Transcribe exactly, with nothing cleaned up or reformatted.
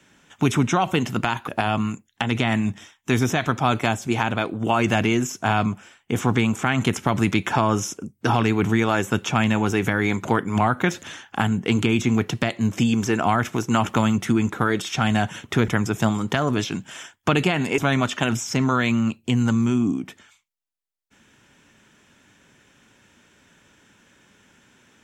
which would drop into the back. Um, and again, there's a separate podcast to be had about why that is. Um, if we're being frank, it's probably because Hollywood realized that China was a very important market, and engaging with Tibetan themes in art was not going to encourage China to in terms of film and television. But again, it's very much kind of simmering in the mood.